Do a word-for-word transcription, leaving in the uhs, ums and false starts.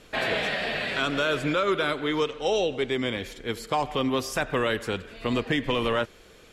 And there's no doubt we would all be diminished if Scotland was separated from the people of the rest.